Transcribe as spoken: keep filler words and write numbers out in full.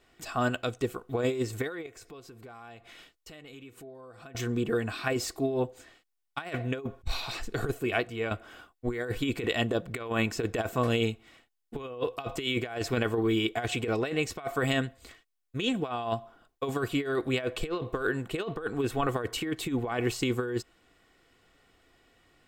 ton of different ways. Very explosive guy, ten eighty-four, one hundred meter in high school. I have no earthly idea where he could end up going, so definitely we'll update you guys whenever we actually get a landing spot for him. Meanwhile, over here, we have Caleb Burton. Caleb Burton was one of our tier two wide receivers.